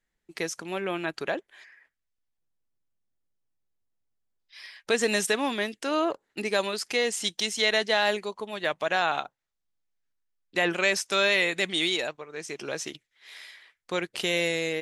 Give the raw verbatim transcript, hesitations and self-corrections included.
que es como lo natural. Pues en este momento, digamos que sí quisiera ya algo como ya para ya el resto de, de mi vida, por decirlo así. Porque